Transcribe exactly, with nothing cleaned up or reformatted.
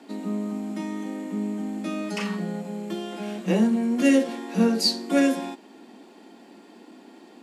and it hurts with